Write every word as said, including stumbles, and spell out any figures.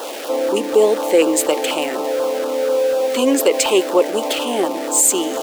We build things that can. Things that take what we can see